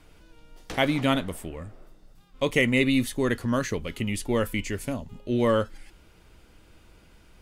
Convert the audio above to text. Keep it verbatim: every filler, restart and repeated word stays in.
Have you done it before? Okay, maybe you've scored a commercial, but can you score a feature film? Or